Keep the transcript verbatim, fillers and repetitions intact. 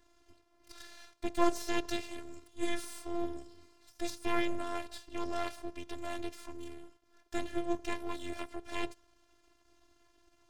But God said to him, "You fool, this very night your life will be demanded from you. Then who will get what you have prepared?"